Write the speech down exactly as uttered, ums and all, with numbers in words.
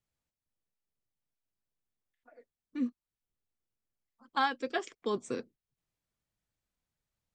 アートかスポーツ。